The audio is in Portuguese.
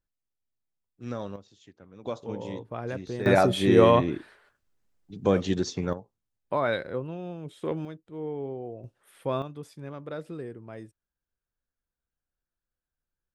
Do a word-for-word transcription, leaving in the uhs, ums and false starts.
Não, não assisti também. Não gosto muito Pô, de, vale a de pena seriado assistir, ó. de, de bandido assim, não. Olha, eu não sou muito fã do cinema brasileiro, mas